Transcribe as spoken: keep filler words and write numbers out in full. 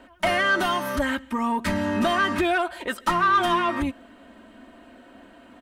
and all flat broke. My girl is all I re